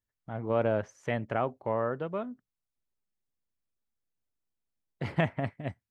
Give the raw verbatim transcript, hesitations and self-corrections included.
Agora, Central Córdoba.